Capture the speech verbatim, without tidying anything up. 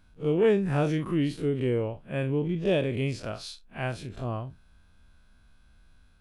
The wind has increased to a gale, and will be dead against us, answered Tom.